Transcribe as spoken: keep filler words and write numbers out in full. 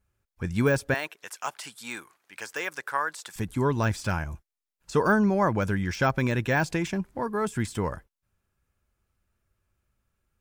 With U S Bank, it's up to you because they have the cards to fit your lifestyle. So earn more whether you're shopping at a gas station or grocery store.